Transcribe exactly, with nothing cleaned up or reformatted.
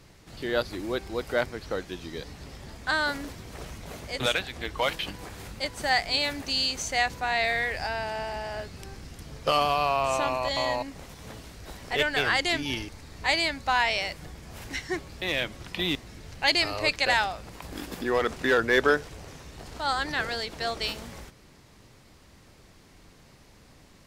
Curiosity, what what graphics card did you get? Um, it's, well, that is a good question. It's a A M D Sapphire. Uh, uh something. I don't know. I didn't. I didn't buy it. A M D. I didn't oh, pick okay. it out. You want to be our neighbor? Well, I'm not really building.